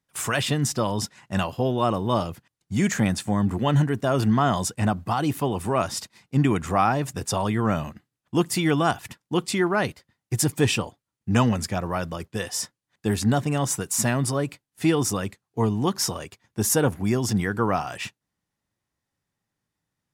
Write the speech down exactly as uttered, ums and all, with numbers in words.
Fresh installs and a whole lot of love, you transformed one hundred thousand miles and a body full of rust into a drive that's all your own. Look to your left. Look to your right. It's official. No one's got a ride like this. There's nothing else that sounds like, feels like, or looks like the set of wheels in your garage.